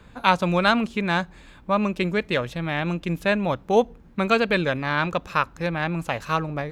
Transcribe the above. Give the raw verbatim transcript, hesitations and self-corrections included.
อ่ะสมมุตินะมึงคิดนะว่ามึงกินก๋วยเตี๋ยวใช่ไหมมึงกินเส้นหมดปุ๊บมันก็จะเป็นเหลือน้ำกับผักใช่ไหมมึงใส่ข้าวลงไป